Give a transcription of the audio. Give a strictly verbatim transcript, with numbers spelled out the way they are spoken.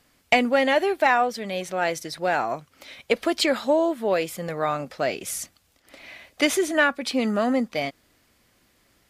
And when other vowels are nasalized as well, it puts your whole voice in the wrong place. This is an opportune moment then